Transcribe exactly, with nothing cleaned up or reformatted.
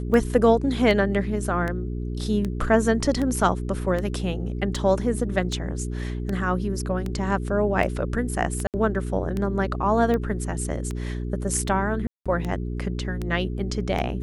With the golden hen under his arm, he presented himself before the king and told his adventures and how he was going to have for a wife a princess wonderful and unlike all other princesses, that the star on her forehead could turn night into day,